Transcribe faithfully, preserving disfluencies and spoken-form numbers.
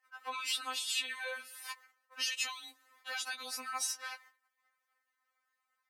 pomyślność w życiu każdego z nas.